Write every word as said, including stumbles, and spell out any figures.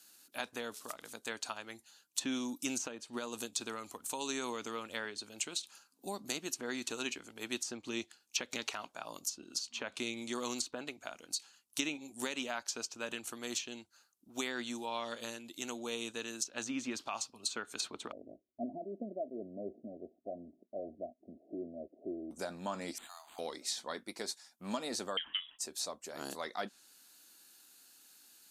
at their prerogative, at their timing, to insights relevant to their own portfolio or their own areas of interest. Or maybe it's very utility-driven. Maybe it's simply checking account balances, checking your own spending patterns, getting ready access to that information where you are and in a way that is as easy as possible to surface what's relevant. And how do you think about the emotional response of that consumer to their money through voice, right? Because money is a very sensitive subject. Right. Like I